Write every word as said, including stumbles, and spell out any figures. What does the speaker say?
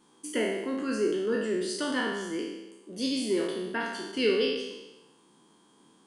Système composé de modules standardisés, divisés entre une partie théorique